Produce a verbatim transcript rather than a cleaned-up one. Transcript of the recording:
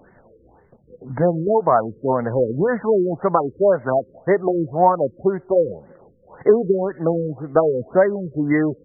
then nobody's going to hell. Usually when somebody says that, it means one of two things. Either it means they are saying to you,